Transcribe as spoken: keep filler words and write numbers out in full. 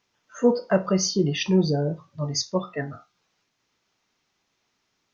font apprécier les schnauzers dans les sports canins.